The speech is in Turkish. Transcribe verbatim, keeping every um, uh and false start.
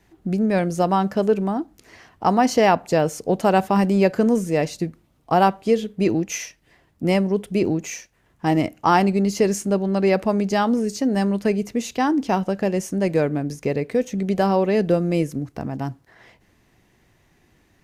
Bilmiyorum zaman kalır mı? Ama şey yapacağız. O tarafa hani yakınız ya işte Arapgir bir uç, Nemrut bir uç. Hani aynı gün içerisinde bunları yapamayacağımız için Nemrut'a gitmişken Kahta Kalesi'ni de görmemiz gerekiyor. Çünkü bir daha oraya dönmeyiz muhtemelen.